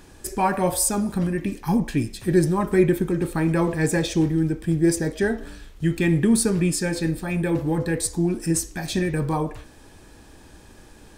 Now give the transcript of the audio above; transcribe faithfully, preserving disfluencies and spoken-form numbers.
It's part of some community outreach. It is not very difficult to find out, as I showed you in the previous lecture. You can do some research and find out what that school is passionate about.